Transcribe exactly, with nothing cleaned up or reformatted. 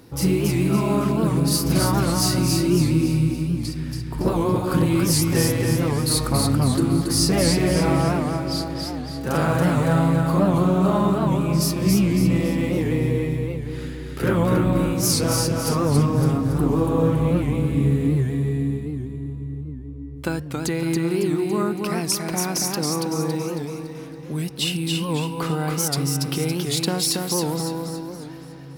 Dievs tracīt, ko Kristos conducerás, tajam colonis vinere, promisa tona glorie. The daily work has passed away, which you, O Christ, engaged us for.